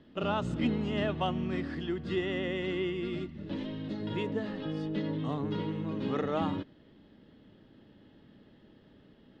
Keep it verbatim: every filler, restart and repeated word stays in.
разгневанных людей. Видать, он враг.